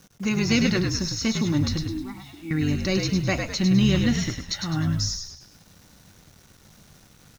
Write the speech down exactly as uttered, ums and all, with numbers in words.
There was evidence of settlement in the area dating back to Neolithic times.